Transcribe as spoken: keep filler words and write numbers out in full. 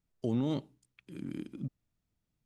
onu e,